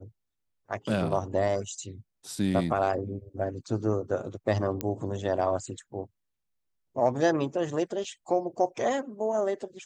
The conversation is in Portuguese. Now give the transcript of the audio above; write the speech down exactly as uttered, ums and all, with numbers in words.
aqui do É, Nordeste, da sim. Paraíba, de tudo, do, do Pernambuco no geral, assim, tipo, obviamente as letras, como qualquer boa letra dos